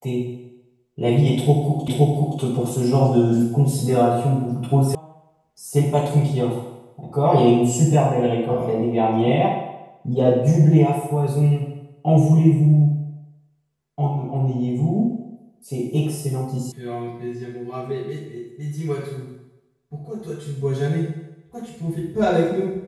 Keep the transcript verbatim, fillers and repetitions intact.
La vie est trop courte, trop courte pour ce genre de considération beaucoup trop. C'est le patron qui offre. D'accord? Il y a une super belle récolte l'année dernière. Il y a du blé à foison. En voulez-vous? En, en ayez-vous? C'est excellentissime. C'est un plaisir, mon brave. Mais, mais, mais, mais dis-moi tout. Pourquoi toi tu ne bois jamais? Pourquoi tu ne profites pas avec nous?